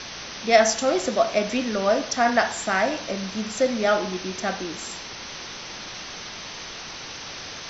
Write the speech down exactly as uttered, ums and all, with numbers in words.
There are stories about Adrin Loi, Tan Lark Sye, and Vincent Leow in the database.